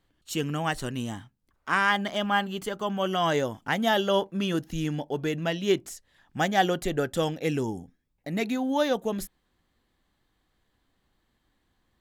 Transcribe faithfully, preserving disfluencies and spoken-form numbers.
Chieng' nowacho niya, an eman gi teko moloyo, anyalo miyo thim obed maliet manyalo tedo tong' e lowo. Ne giwuoyo kuom